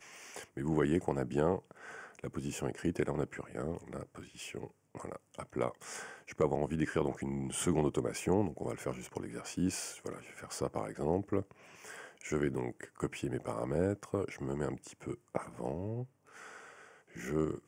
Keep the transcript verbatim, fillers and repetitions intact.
Mais vous voyez qu'on a bien la position écrite, et là on n'a plus rien, la position, voilà, à plat. Je peux avoir envie d'écrire donc une seconde automation, donc on va le faire juste pour l'exercice. Voilà, je vais faire ça par exemple. Je vais donc copier mes paramètres, je me mets un petit peu avant, je